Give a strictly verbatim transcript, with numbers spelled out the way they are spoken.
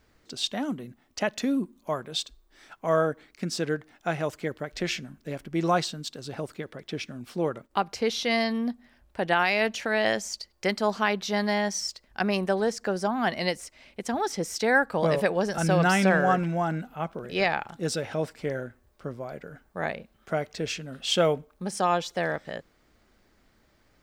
It's astounding. Tattoo artists are considered a healthcare practitioner. They have to be licensed as a healthcare practitioner in Florida. Optician, podiatrist, dental hygienist. I mean, the list goes on, and it's it's almost hysterical well, if it wasn't so absurd. A nine one one operator yeah. is a healthcare provider. Right. Practitioner. So massage therapist.